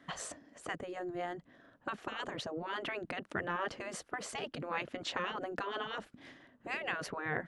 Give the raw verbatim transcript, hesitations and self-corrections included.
"Yes," said the young man. "A father's a wandering good-for-naught who's forsaken wife and child and gone off who knows where.